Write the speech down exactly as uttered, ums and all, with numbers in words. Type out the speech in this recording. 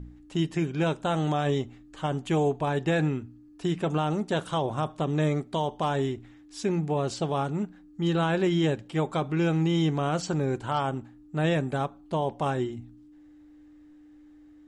ที่ถูกเลือกตั้งใหม่ท่านโจไบเดนที่กำลังจะเข้ารับตำแหน่งต่อไปซึ่งบอร์สวรรค์มีรายละเอียดเกี่ยวกับเรื่องนี้มาเสนอทานในอันดับต่อไป